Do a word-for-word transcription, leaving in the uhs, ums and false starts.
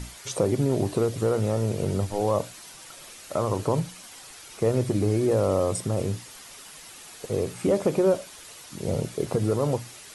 مش تعجبني وطلعت فعلا يعني ان هو انا غلطان. كانت اللي هي اسمها ايه، آه، في اكله كده يعني كانت زمان